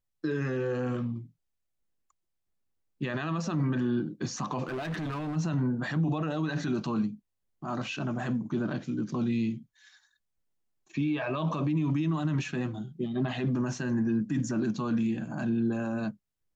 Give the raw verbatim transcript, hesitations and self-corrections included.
آم، يعني انا مثلا من الثقافه الاكل اللي هو مثلا بحبه بره قوي الاكل الايطالي. ما اعرفش، انا بحبه كده الاكل الايطالي. في علاقه بيني وبينه انا مش فاهمها. يعني انا احب مثلا البيتزا الايطالي، ال-